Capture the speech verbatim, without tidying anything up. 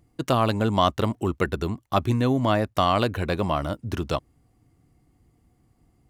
താളങ്ങൾ മാത്രം ഉൾപ്പെട്ടതും അഭിന്നവുമായ താളഘടകമാണ് ദ്രുതം.